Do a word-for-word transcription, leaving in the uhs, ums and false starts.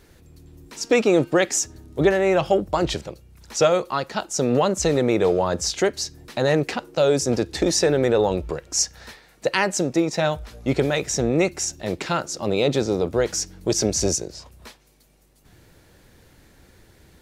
Speaking of bricks, we're going to need a whole bunch of them. So I cut some one centimeter wide strips and then cut those into two centimeter long bricks. To add some detail, you can make some nicks and cuts on the edges of the bricks with some scissors.